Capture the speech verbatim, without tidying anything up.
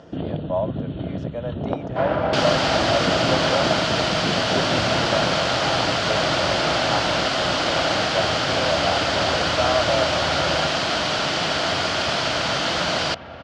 be involved in music, and indeed how you like